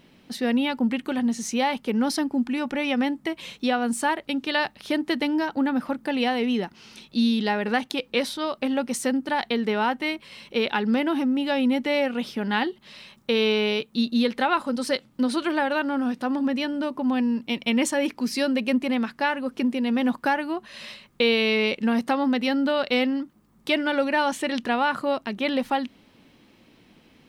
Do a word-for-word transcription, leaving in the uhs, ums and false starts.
la ciudadanía, cumplir con las necesidades que no se han cumplido previamente y avanzar en que la gente tenga una mejor calidad de vida. Y la verdad es que eso es lo que centra el debate, eh, al menos en mi gabinete regional, eh, y, y el trabajo. Entonces, nosotros la verdad no nos estamos metiendo como en, en, en esa discusión de quién tiene más cargos, quién tiene menos cargos. Eh, nos estamos metiendo en quién no ha logrado hacer el trabajo, a quién le falta